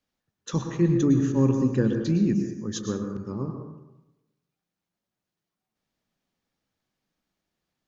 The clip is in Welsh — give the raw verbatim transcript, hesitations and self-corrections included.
Tocyn dwyffordd i Gaerdydd, oes gwelwch yn dda?